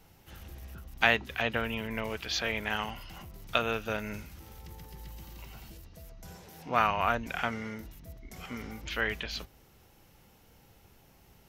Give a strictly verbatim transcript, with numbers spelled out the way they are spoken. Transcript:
I, I don't even know what to say now, other than, wow, I, I'm, I'm very disappointed.